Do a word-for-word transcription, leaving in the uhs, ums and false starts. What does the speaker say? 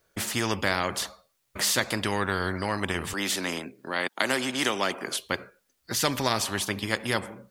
you feel about like second order normative reasoning, right? I know you, you don't like this, but some philosophers think you have, you have